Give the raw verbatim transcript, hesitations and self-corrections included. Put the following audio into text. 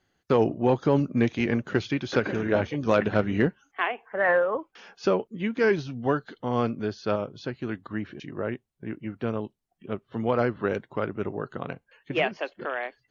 So welcome, Nikki and Christy, to Secular Reaction. Glad to have you here. Hi. Hello. So you guys work on this uh, secular grief issue, right? You, you've done, a, uh, from what I've read, quite a bit of work on it. Could yes, you, that's correct.